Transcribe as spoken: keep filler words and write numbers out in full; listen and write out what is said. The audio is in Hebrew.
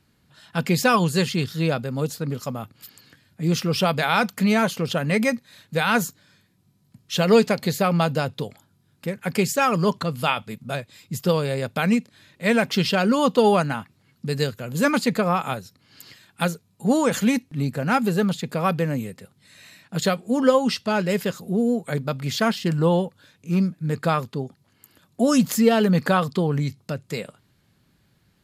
הקיסר הוא זה שהכריע במועצת המלחמה. היו שלושה בעד, קנייה, שלושה נגד, ואז שאלו את הקיסר מה דעתו. כן? הקיסר לא קבע בהיסטוריה היפנית, אלא כששאלו אותו הוא ענה בדרך כלל, וזה מה שקרה אז. אז הוא החליט להיכנע, וזה מה שקרה בין היתר. עכשיו, הוא לא הושפע, להפך, הוא, בפגישה שלו עם מקארתור, הוא הציע למקארתור להתפטר.